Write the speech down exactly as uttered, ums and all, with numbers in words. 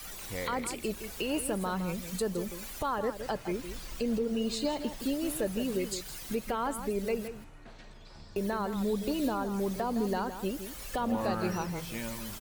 ਅੱਜ ਇੱਕ ਇਹ ਸਮਾਂ ਹੈ ਜਦੋਂ ਭਾਰਤ ਅਤੇ ਇੰਡੋਨੇਸ਼ੀਆ ਇੱਕੀਵੀਂ ਸਦੀ ਵਿੱਚ ਵਿਕਾਸ ਦੇ ਲਈ ਨਾਲ ਮੋਢੇ ਨਾਲ ਮੋਢਾ ਮਿਲਾ ਕੇ ਕੰਮ ਕਰ ਰਿਹਾ ਹੈ।